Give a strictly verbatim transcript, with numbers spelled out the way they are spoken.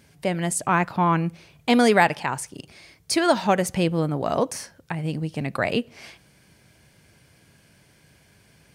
feminist icon, Emily Ratajkowski. Two of the hottest people in the world, I think we can agree.